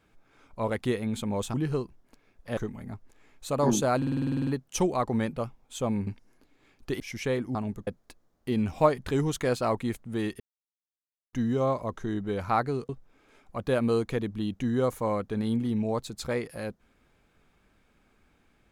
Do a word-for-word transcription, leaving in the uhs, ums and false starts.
og regeringen, som også har mulighed af bekymringer. Så er der jo særligt to argumenter, som det er socialt uafhængigt, at en høj drivhusgasafgift vil dyrere at købe hakket, og dermed kan det blive dyrere for den enlige mor til tre at